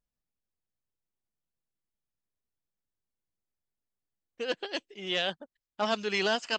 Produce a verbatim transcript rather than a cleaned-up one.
Iya. Alhamdulillah sekarang